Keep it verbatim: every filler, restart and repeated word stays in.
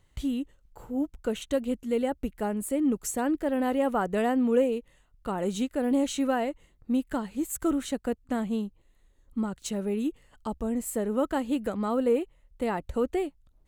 ठी खूप कष्ट घेतलेल्या पिकांचे नुकसान करणाऱ्या वादळांमुळे काळजी करण्याशिवाय मी काहीच करू शकत नाही. मागच्या वेळी आपण सर्व काही गमावले ते आठवते?